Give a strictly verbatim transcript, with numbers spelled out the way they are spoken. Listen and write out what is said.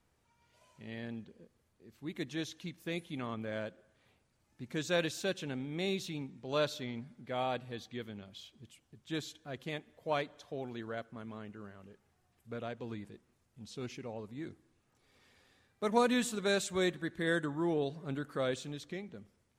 And if we could just keep thinking on that, because that is such an amazing blessing God has given us. It's it just, I can't quite totally wrap my mind around it, but I believe it, and so should all of you. But what is the best way to prepare to rule under Christ and His kingdom?